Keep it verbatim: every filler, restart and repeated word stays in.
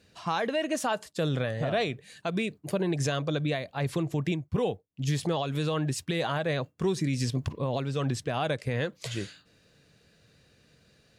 Hardware के साथ चल रहे हैं, राइट? अभी फॉर एन एग्जांपल अभी आईफोन फोर्टीन प्रो जिसमें ऑलवेज ऑन डिस्प्ले आ रहे हैं, प्रो सीरीज जिसमें ऑलवेज ऑन डिस्प्ले आ रखे हैं,